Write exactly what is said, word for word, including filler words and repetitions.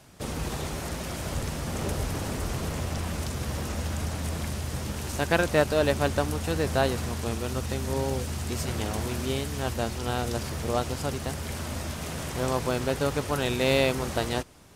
Esta carretera todavía le faltan muchos detalles, como pueden ver no tengo diseñado muy bien, la verdad es una, la estoy probando hasta ahorita. Pero como pueden ver tengo que ponerle montañas